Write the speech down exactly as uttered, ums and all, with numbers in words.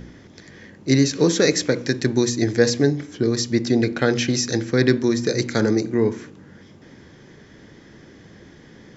It is also expected to boost investment flows between the countries and further boost their economic growth.